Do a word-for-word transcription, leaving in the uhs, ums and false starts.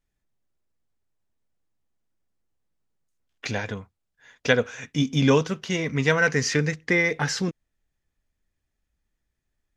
Claro, claro. Y, y lo otro que me llama la atención de este asunto